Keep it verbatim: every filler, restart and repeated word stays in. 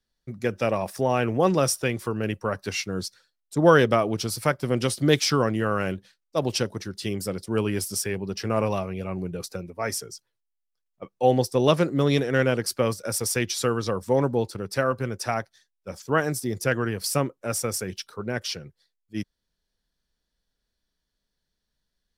get that offline. One less thing for many practitioners to worry about, which is effective, and just make sure on your end, double check with your teams that it really is disabled, that you're not allowing it on Windows ten devices. Almost eleven million internet exposed S S H servers are vulnerable to the Terrapin attack that threatens the integrity of some S S H connection.